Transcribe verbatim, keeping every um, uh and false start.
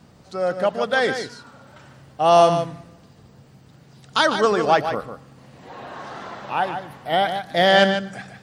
A couple of days. Um, I really like her. I and